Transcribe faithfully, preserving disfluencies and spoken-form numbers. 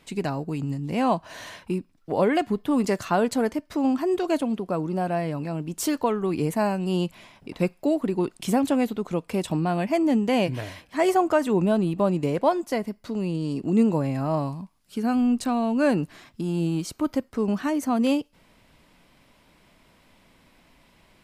소식이 나오고 있는데요. 이 원래 보통 이제 가을철에 태풍 한두 개 정도가 우리나라에 영향을 미칠 걸로 예상이 됐고 그리고 기상청에서도 그렇게 전망을 했는데 네. 하이성까지 오면 이번이 네 번째 태풍이 오는 거예요. 기상청은 이 십 호 태풍 하이선이